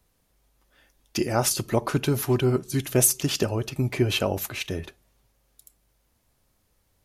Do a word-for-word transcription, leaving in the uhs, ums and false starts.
Die erste Blockhütte wurde südwestlich der heutigen Kirche aufgestellt.